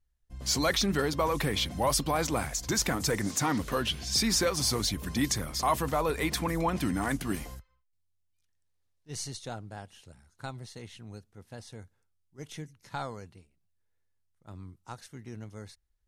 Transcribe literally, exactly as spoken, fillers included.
Selection varies by location while supplies last. Discount taken at time of purchase. See sales associate for details. Offer valid eight twenty-one through nine three. This is John Batchelor. Conversation with Professor Richard Carradine from Oxford University.